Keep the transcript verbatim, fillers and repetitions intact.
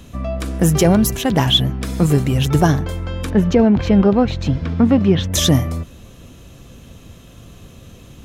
Z działem sprzedaży wybierz dwa. Z działem księgowości wybierz trzy.